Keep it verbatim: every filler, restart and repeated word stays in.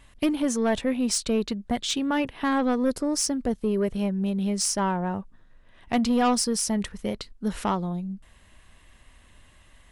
In his letter he stated that she might have a little sympathy with him in his sorrow, and he also sent with it the following.